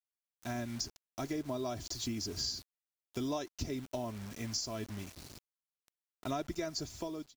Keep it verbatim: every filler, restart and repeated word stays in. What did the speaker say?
and I gave my life to Jesus, the light came on inside me. And I began to follow